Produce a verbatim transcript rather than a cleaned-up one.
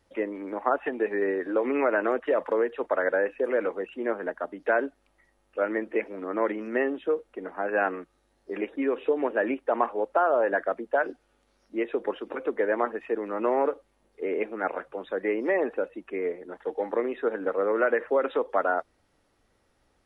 que nos hacen desde el domingo a la noche. Aprovecho para agradecerle a los vecinos de la capital. Realmente es un honor inmenso que nos hayan elegido. Somos la lista más votada de la capital y eso por supuesto que además de ser un honor eh, es una responsabilidad inmensa, así que nuestro compromiso es el de redoblar esfuerzos para